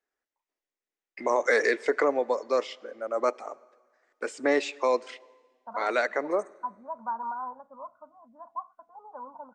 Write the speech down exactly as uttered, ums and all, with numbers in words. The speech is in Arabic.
ما هو الفكرة ما بقدرش لأن أنا بتعب، بس ماشي حاضر. معلقة كاملة؟ هديلك بعد ما أقول لك الوصفة دي هديلك وصفة تاني لو أنت مش